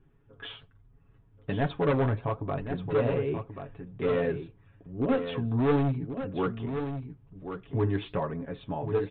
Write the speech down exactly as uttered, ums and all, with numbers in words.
And that's what I want to talk about and that's today, what I want to talk about today is what's really what's working really working when you're starting a small business.